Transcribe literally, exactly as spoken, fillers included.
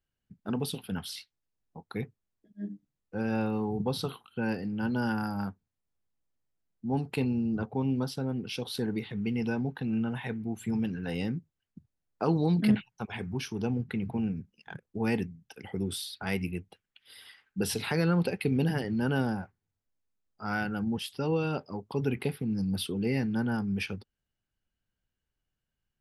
انا بثق في نفسي. اوكي. مم. أه وبثق آه، ان انا ممكن اكون مثلا الشخص اللي بيحبني ده ممكن ان انا احبه في يوم من الايام، او ممكن مم. حتى ما احبوش، وده ممكن يكون يعني وارد الحدوث عادي جدا. بس الحاجة اللي انا متأكد منها ان انا على مستوى او قدر كافي من المسؤولية ان انا مش